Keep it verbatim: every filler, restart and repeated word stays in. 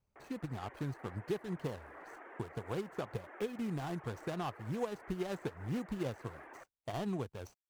Shipping options from different carriers, with the rates up to eighty-nine percent off U S P S and U P S rates. And with the